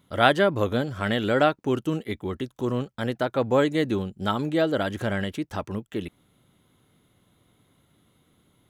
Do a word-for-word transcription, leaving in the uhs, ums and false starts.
राजा भगन हाणें लडाख परतून एकवटीत करून आनी ताका बळगें दिवन नामग्याल राजघराण्याची थापणूक केली.